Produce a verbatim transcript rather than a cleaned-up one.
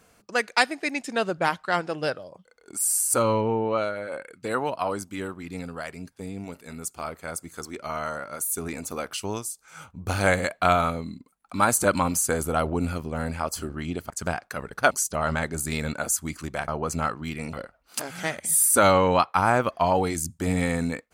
Like, I think they need to know the background a little. So uh, there will always be a reading and writing theme within this podcast because we are uh, silly intellectuals. But um, my stepmom says that I wouldn't have learned how to read if I to back cover to cover. Star Magazine and Us Weekly back. I was not reading her. Okay. So I've always been